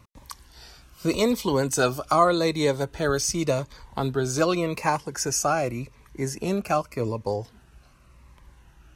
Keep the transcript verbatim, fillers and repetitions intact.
The influence of Our Lady of Aparecida on Brazilian Catholic society is incalculable.